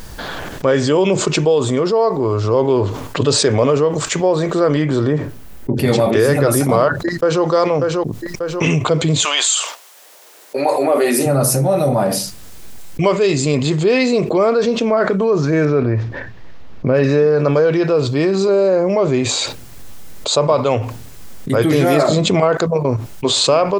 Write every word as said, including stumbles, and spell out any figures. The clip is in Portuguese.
Mas eu no futebolzinho eu jogo. Eu jogo toda semana, eu jogo futebolzinho com os amigos ali. O que? Uma vez pega ali, marca e vai jogar no, vai jogar, vai jogar no campinho suíço. Uma, uma vezinha na semana ou mais? Uma vezinha. De vez em quando a gente marca duas vezes ali. Mas é, na maioria das vezes é uma vez. Sabadão. E Aí tem já... vezes que a gente marca no, no sábado